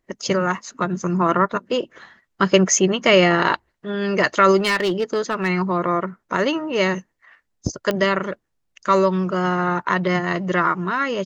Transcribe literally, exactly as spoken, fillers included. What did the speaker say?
kecil lah suka nonton horor, tapi makin kesini kayak mm, nggak terlalu nyari gitu sama yang horor. Paling ya sekedar kalau nggak ada drama ya